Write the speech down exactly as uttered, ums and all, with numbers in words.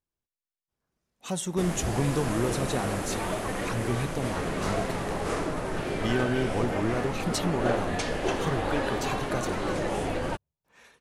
화숙은 조금 더 물러서지 않은 채 방금 했던 말을 반복했다. 미영이 뭘 몰라도 한참 오래 나오고 혀를 끌고 자기까지 했다.